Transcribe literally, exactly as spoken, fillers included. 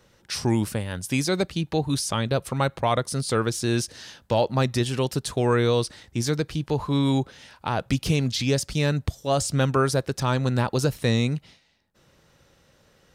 true fans. These are the people who signed up for my products and services, bought my digital tutorials. These are the people who uh, became G S P N Plus members at the time when that was a thing.